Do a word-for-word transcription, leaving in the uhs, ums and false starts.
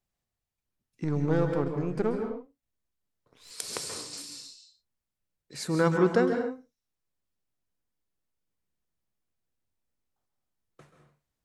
Y húmedo por dentro. ¿Es una fruta?